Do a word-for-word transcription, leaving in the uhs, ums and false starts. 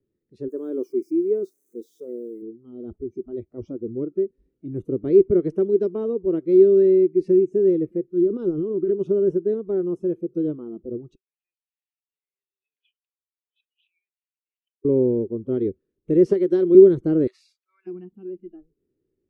que es el tema de los suicidios, que es eh, una de las principales causas de muerte en nuestro país, pero que está muy tapado por aquello de que se dice del efecto llamada, ¿no? No queremos hablar de este tema para no hacer efecto llamada, pero mucho lo contrario. Teresa, ¿qué tal? Muy buenas tardes. Hola, buenas tardes, ¿qué tal?